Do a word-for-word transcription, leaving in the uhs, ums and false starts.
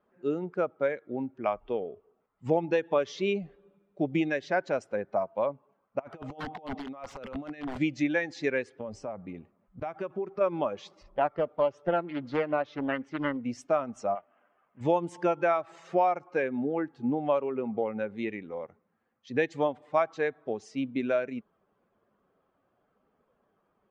încă pe un platou. Vom depăși cu bine și această etapă dacă vom continua să rămânem vigilenți și responsabili. Dacă purtăm măști, dacă păstrăm igiena și menținem distanța, vom scădea foarte mult numărul îmbolnăvirilor și deci vom face posibilă